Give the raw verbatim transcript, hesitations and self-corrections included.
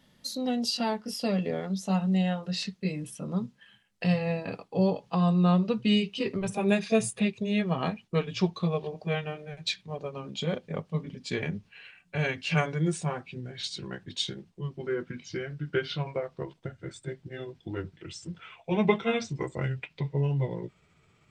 Aslında hani şarkı söylüyorum, sahneye alışık bir insanım. Ee, o anlamda bir iki mesela nefes tekniği var. Böyle çok kalabalıkların önüne çıkmadan önce yapabileceğin, e, kendini sakinleştirmek için uygulayabileceğin bir beş on dakikalık nefes tekniği uygulayabilirsin. Ona bakarsın zaten YouTube'da falan da var.